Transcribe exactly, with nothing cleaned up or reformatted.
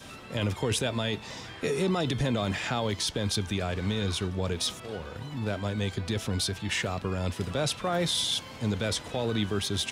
And of course that might, it might depend on how expensive the item is or what it's for. That might make a difference if you shop around for the best price and the best quality versus